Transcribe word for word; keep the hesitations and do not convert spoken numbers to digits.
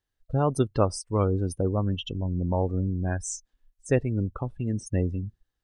Clouds of dust rose as they rummaged along the mouldering mass, setting them coughing and sneezing.